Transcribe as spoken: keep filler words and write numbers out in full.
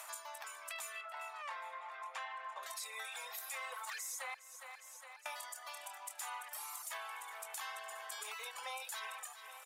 Or do you feel the same? Will it make you